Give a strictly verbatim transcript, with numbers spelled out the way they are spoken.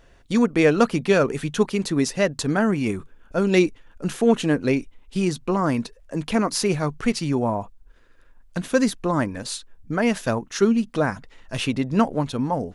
You would be a lucky girl if he took into his head to marry you, only, unfortunately, he is blind and cannot see how pretty you are." And for this blindness, Maya felt truly glad, as she did not want a mole